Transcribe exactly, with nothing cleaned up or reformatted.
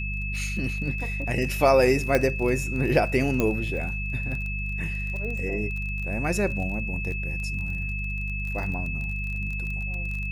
A gente fala isso, mas depois já tem um novo já. Pois é. É, mas é bom, é bom ter pets, não é? Faz mal não. É muito bom. É.